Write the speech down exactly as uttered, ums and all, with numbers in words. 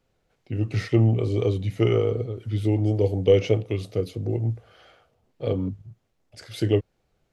Die wirklich schlimmen, also, also die für, äh, Episoden sind auch in Deutschland größtenteils verboten. Ähm, es gibt hier, glaube ich,